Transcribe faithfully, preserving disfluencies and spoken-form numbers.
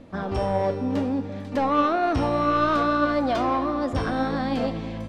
một đóa hoa nhỏ dài